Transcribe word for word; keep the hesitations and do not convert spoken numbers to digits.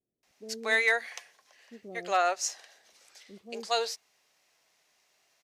Wear your, your gloves. Enclose